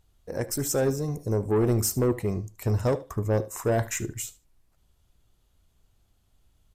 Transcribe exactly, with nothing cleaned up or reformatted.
Exercising and avoiding smoking can help prevent fractures.